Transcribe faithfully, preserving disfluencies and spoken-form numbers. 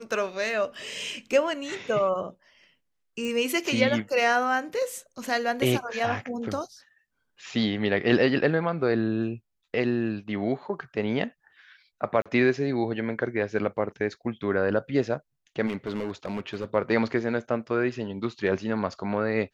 un trofeo. ¡Qué bonito! ¿Y me dices que ya lo has Sí, creado antes? O sea, ¿lo han desarrollado exacto. juntos? Sí, mira, él, él- él me mandó el, el dibujo que tenía. A partir de ese dibujo yo me encargué de hacer la parte de escultura de la pieza, que a mí pues me gusta mucho esa parte. Digamos que ese no es tanto de diseño industrial, sino más como de